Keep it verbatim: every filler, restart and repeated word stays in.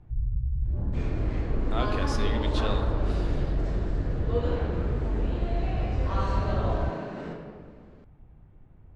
Okay, so you're gonna be chilling.